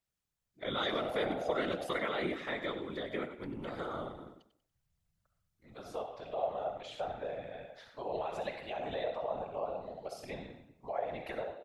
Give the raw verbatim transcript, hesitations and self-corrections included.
لا ايوه انا فاهم، الحر انك تتفرج على اي حاجه واللي يعجبك منها. بالظبط، اللي هو ما مش فاهم. ومع ذلك يعني ليا طبعا اللي هو ممثلين معينين كده